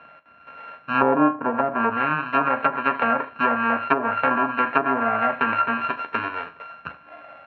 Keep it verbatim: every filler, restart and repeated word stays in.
Mori probablement d'un atac de card i amb la seva salut deteriorada pels temps exteriors.